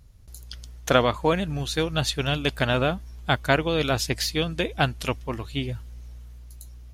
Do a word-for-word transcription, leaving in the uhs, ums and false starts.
Trabajó en el Museo Nacional de Canadá a cargo de la sección de antropología.